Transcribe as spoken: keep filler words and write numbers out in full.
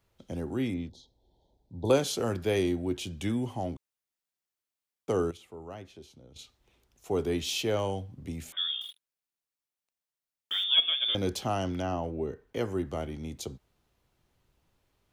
And it reads, "Blessed are they which do hunger and thirst for righteousness, for they shall be filled." In a time now where everybody needs a